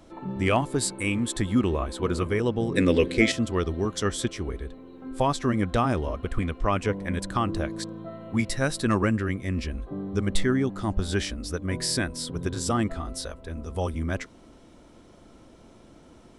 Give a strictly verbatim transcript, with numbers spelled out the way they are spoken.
The office aims to utilize what is available in the locations where the works are situated, fostering a dialogue between the project and its context. We test in a rendering engine the material compositions that make sense with the design concept and the volumetric